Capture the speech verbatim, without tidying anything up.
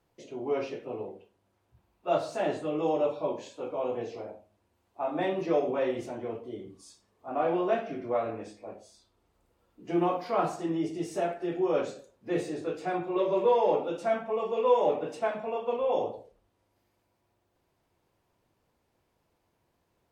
is to worship the Lord. Thus says the Lord of hosts, the God of Israel, amend your ways and your deeds, and I will let you dwell in this place. Do not trust in these deceptive words. This is the temple of the Lord, the temple of the Lord, the temple of the Lord.